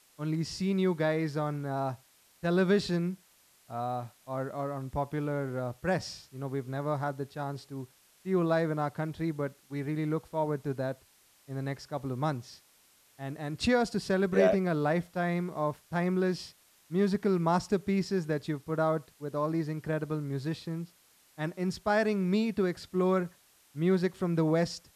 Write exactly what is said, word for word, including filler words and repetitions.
only seen you guys on uh, television uh, or, or on popular uh, press. You know, we've never had the chance to see you live in our country, but we really look forward to that in the next couple of months. And, and cheers to celebrating yeah. a lifetime of timeless musical masterpieces that you've put out with all these incredible musicians and inspiring me to explore music from the West